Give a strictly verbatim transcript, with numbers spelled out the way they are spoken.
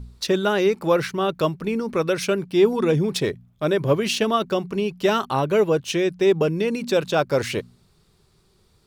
છેલ્લાં એક વર્ષમાં કંપનીનું પ્રદર્શન કેવું રહ્યું છે અને ભવિષ્યમાં કંપની ક્યાં આગળ વધશે તે બંનેની ચર્ચા કરશે.